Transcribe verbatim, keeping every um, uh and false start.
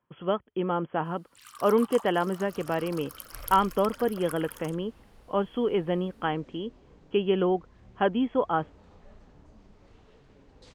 اس وقت امام صاحب اور ان کے تلامذہ کے بارے میں عام طور پر یہ غلط فہمی اور سوء ظنی قائم تھی کہ یہ لوگ حدیث و آثار